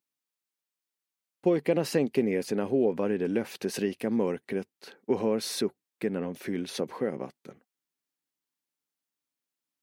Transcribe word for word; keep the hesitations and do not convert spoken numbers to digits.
Pojkarna sänker ner sina hovar i det löftesrika mörkret och hör sucken när de fylls av sjövatten.